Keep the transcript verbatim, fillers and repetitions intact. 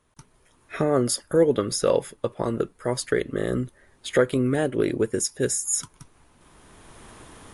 Hans hurled himself upon the prostrate man, striking madly with his fists.